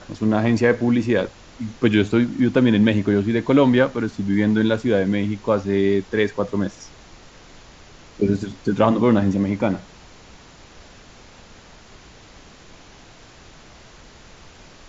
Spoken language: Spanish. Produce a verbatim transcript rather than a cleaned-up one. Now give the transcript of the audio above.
es una agencia de publicidad. Pues yo estoy yo también en México, yo soy de Colombia, pero estoy viviendo en la Ciudad de México hace tres, cuatro meses. Entonces estoy, estoy trabajando por una agencia mexicana.